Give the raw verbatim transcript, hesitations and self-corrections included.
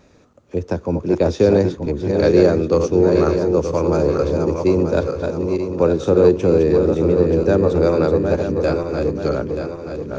estas complicaciones que implicarían dos urnas, dos formas de votación distintas, por el solo hecho de los límites internos sacar una ventaja electoral.